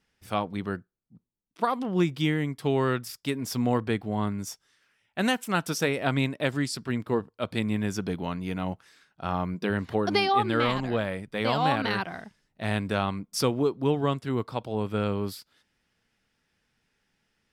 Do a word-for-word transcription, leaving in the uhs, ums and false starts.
Thought we were probably gearing towards getting some more big ones. And that's not to say, I mean, every Supreme Court opinion is a big one, you know. Um, they're important they in their matter. own way. They, they all, all matter. matter. And um, so we'll, we'll run through a couple of those.